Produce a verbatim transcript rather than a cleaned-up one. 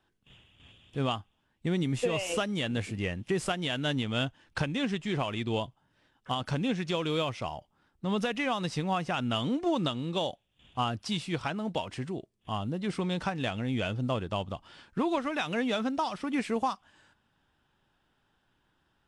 对吧？因为你们需要三年的时间，这三年呢，你们肯定是聚少离多，啊，肯定是交流要少。那么在这样的情况下，能不能够啊继续还能保持住啊？那就说明看两个人缘分到底到不到。如果说两个人缘分到，说句实话，